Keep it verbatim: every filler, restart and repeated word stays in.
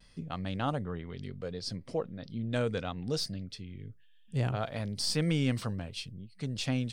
I may not agree with you, but it's important that you know that I'm listening to you. Yeah. Uh, and send me information. You can change